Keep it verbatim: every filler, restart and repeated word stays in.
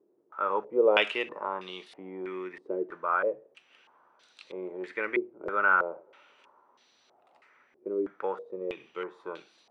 I hope you like it, and if you decide to buy it, and it's gonna be I'm gonna gonna be posting it very soon.